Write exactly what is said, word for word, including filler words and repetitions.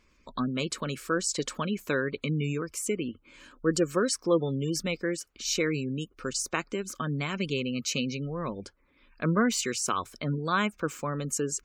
on May twenty-first to twenty-third in New York City, where diverse global newsmakers share unique perspectives on navigating a changing world. Immerse yourself in live performances